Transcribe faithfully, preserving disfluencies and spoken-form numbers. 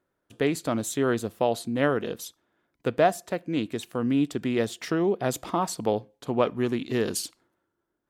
based on a series of false narratives, the best technique is for me to be as true as possible to what really is.